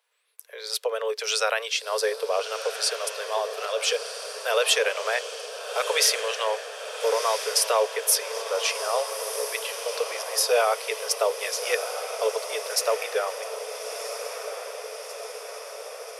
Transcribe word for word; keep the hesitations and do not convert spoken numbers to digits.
Spomenuli to, že v zahraničí naozaj je to vážená profesionálnosť, to nemala to najlepšie, najlepšie renomé. Ako by si možno porovnal ten stav, keď si začínal robiť v tomto biznise a aký je ten stav dnes je, alebo je ten stav ideálny?